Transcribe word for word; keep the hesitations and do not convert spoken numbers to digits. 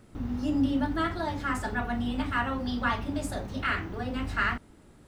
ยินดีมากๆเลยค่ะสำหรับวันนี้นะคะเรามีไวน์ขึ้นไปเสิร์ฟที่อ่างด้วยนะคะ